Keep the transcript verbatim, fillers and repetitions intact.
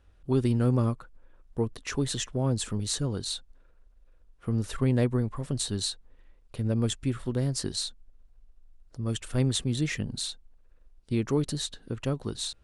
Worthy Nomarch brought the choicest wines from his cellars. From the three neighbouring provinces came the most beautiful dancers, the most famous musicians, the adroitest of jugglers.